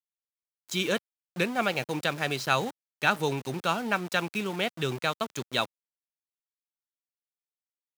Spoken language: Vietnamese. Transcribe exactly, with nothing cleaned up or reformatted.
Chí ít, đến năm hai nghìn không trăm hai mươi sáu, cả vùng cũng có năm trăm ki lô mét đường cao tốc trục dọc.